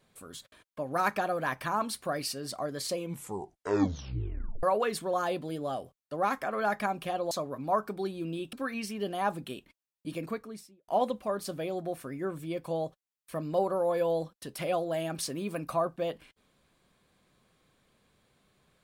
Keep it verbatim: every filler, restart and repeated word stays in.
offers. But rock auto dot com's prices are the same for everyone. They're always reliably low. The rock auto dot com catalog is also remarkably unique, super easy to navigate. You can quickly see all the parts available for your vehicle, from motor oil to tail lamps and even carpet.